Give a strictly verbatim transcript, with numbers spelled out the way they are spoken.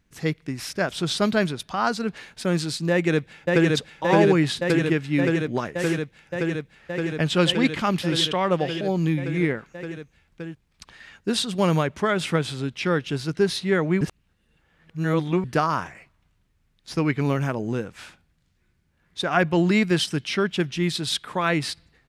take these steps. So sometimes it's positive, sometimes it's negative, negative, but it's always to give you negative, life. Negative, negative, negative, and so as we come to the start of a whole new year, this is one of my prayers for us as a church, is that this year we die so that we can learn how to live. So I believe this, the Church of Jesus Christ